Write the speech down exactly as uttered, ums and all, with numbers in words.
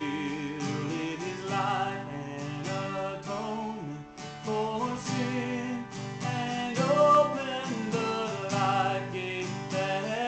It is life and atonement for sin, and open the life gate that